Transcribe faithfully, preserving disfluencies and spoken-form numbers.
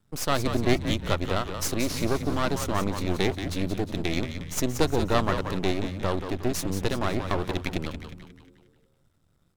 സാഹിബിന്റെ ഈ കവിത ശ്രീ ശിവകുമാര സ്വാമിജിയുടെ ജീവിതത്തിന്റെയും സിദ്ധഗംഗാ മഠത്തിന്റെയും ദൗത്യത്തെ സുന്ദരമായി അവതരിപ്പിക്കുന്നു.